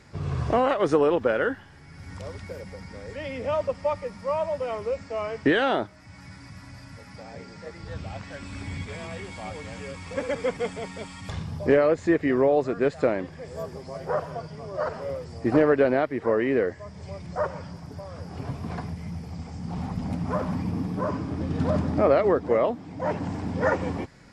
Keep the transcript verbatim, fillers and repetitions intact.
Oh, that was a little better. That was kind of nice. See, he held the fucking throttle down this time. Yeah. Yeah, let's see if he rolls it this time. He's never done that before either. Oh, that worked well.